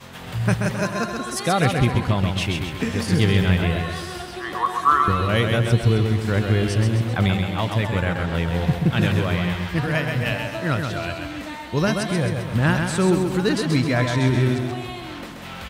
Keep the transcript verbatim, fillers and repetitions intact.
Scottish people call me cheap, just to give you an idea. Right? That's the politically correct way of saying it. I mean, I'll take whatever label. I know who I am. Right, yeah. You're not shy. Well, that's good, Matt. So for this week, actually, it was